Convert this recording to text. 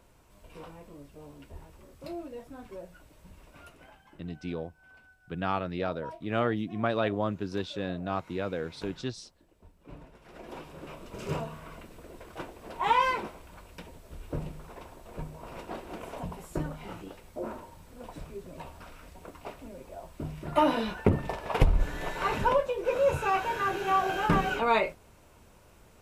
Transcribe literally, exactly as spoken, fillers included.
Oh, that's not good. In a deal, but not on the other. You know, or you, you might like one position and not the other. So it's just... Ah! This stuff is so heavy. Oh, excuse me. Here we go. Uh. I told you, give me a second, I'll get out of the way. All right.